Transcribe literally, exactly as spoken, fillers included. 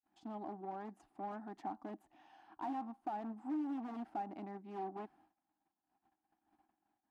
awards for her chocolates. I have a fun, really, really fun interview with